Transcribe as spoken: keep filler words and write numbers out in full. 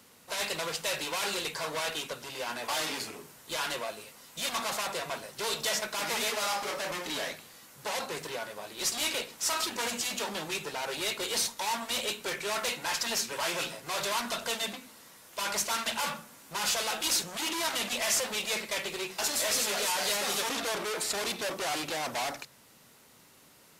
है कि नविश्ता दीवार ये लिखा हुआ है कि तब्दीली आने वाली है, ये आने वाली है। ये मकाफात अमल है जो जैसा काफी बेहतरी आएगी, बहुत बेहतरी आने वाली है। इसलिए कि सबसे बड़ी चीज जो हमें उम्मीद दिला रही है कि इस कौम में एक पेट्रियोटिक नेशनलिस्ट रिवाइवल है, नौजवान तबके में भी, पाकिस्तान में अब माशाल्लाह इस मीडिया में भी ऐसे मीडिया की कैटेगरी ऐसे मीडिया आ जाए जो फौरी तौर पर फौरी तौर पर हल क्या बात